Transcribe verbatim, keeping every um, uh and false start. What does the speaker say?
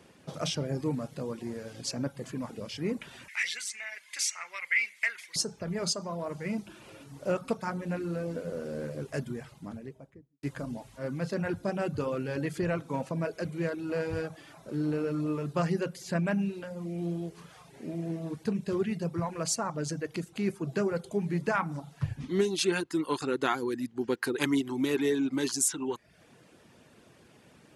الأشهر هذوما توا لسنة ألفين وواحد وعشرين حجزنا تسعة وأربعين ألف وستمائة وسبعة وأربعين قطعة من الأدوية، معنا لي باكيت ديكامون، مثلا البانادول، لي فيرالغون، فما الأدوية الباهظة الثمن و وتم توريدها بالعملة صعبة زاد كيف كيف، والدولة تقوم بدعمها. من جهة أخرى دعا وليد بوبكر أمين همالي المجلس الوطني